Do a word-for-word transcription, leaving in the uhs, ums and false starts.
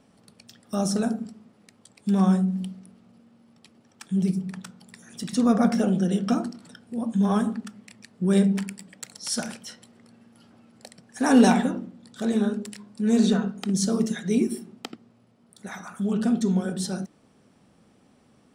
فاصلة ماي، تكتبها بأكثر من طريقة، ماي ويب سايت. الآن لاحظ، خلينا نرجع نسوي تحديث. لحظة، نقول welcome to my website.